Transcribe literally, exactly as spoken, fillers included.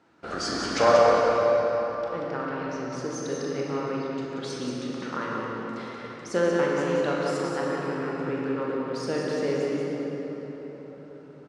Proceed to trial. And I has insisted they are ready to proceed to trial. So the Bank of South African Economic Research says